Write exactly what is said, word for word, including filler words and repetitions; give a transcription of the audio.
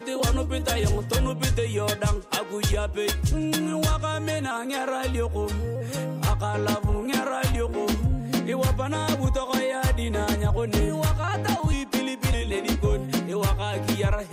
Te wanu pinta yang tonu pinte yodang aku yape waka mena ngera lioko akala bu ngera lioko iwa pana buto kaya dinanya koni waka tawi pili pili ledikon iwa ka kiyara